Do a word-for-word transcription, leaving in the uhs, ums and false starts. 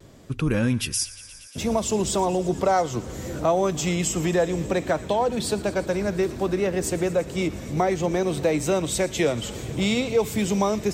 estruturantes. Tinha uma solução a longo prazo, onde isso viraria um precatório e Santa Catarina poderia receber daqui mais ou menos dez anos, sete anos. E eu fiz uma antecipação.